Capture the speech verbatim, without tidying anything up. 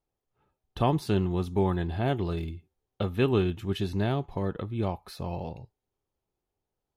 Thompson was born in Hadley, a village which is now part of Yoxall.